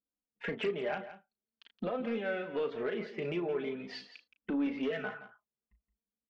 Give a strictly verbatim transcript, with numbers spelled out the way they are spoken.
Virginia. Laundrier was raised in New Orleans, Louisiana.